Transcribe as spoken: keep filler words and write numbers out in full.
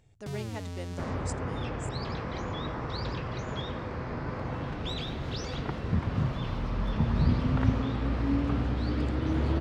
The ring had been the worst man's.